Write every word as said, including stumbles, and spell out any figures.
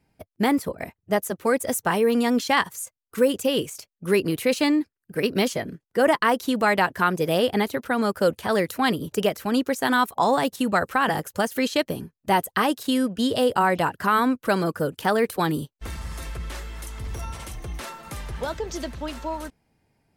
Mentor, that supports aspiring young chefs. Great taste, great nutrition, great mission. Go to I Q bar dot com today and enter promo code Keller twenty to get twenty percent off all I Q Bar products plus free shipping. That's I Q bar dot com, promo code Keller twenty. Welcome to the Point Forward.